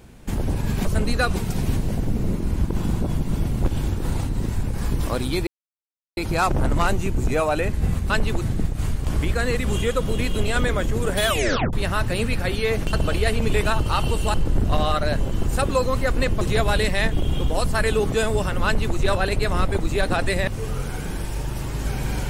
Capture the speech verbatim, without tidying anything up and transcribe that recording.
पसंदीदा बुक। और ये देखिए आप हनुमान जी भुजिया वाले। हाँ जी, बीकानेरी भुजिया तो पूरी दुनिया में मशहूर है। आप यहाँ कहीं भी खाइए बहुत बढ़िया ही मिलेगा आपको स्वाद। और सब लोगों के अपने भुजिया वाले हैं, तो बहुत सारे लोग जो हैं वो हनुमान जी भुजिया वाले के वहाँ पे भुजिया खाते हैं।